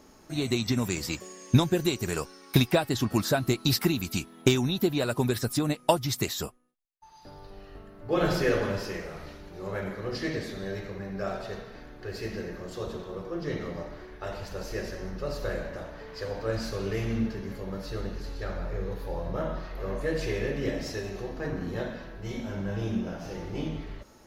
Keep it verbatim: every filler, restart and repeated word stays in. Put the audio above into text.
dei genovesi. Non perdetevelo, cliccate sul pulsante iscriviti e unitevi alla conversazione oggi stesso. Buonasera, buonasera. Ormai mi conoscete, sono Enrico Mendace, presidente del consorzio Coro con Genova. Anche stasera siamo in trasferta, siamo presso l'ente di formazione che si chiama Euroforma e ho il piacere di essere in compagnia di Annalisa Seni,